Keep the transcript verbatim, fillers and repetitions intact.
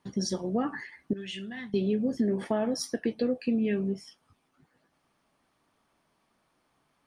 tzeɣwa n ujmaɛ deg yiwet n ufares tapitrukimyawit.